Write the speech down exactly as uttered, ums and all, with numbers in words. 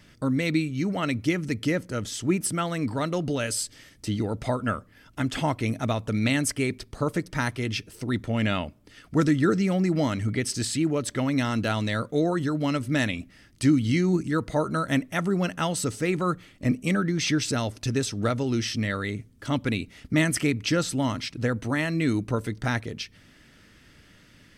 Or maybe you want to give the gift of sweet-smelling Grundle bliss to your partner. I'm talking about the Manscaped Perfect Package three point oh. Whether you're the only one who gets to see what's going on down there or you're one of many, do you, your partner, and everyone else a favor and introduce yourself to this revolutionary company. Manscaped just launched their brand new Perfect Package.